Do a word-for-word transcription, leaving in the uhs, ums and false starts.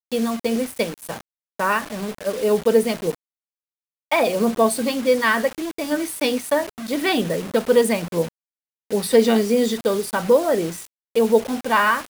que não tem licença, tá? Eu, eu, por exemplo, é, eu não posso vender nada que não tenha licença de venda. Então, por exemplo, os feijãozinhos de todos os sabores, eu vou comprar